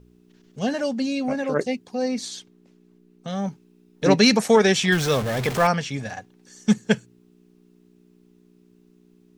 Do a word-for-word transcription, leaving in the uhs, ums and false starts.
When it'll be, when That's it'll right. take place, well, it'll be before this year's over. I can promise you that.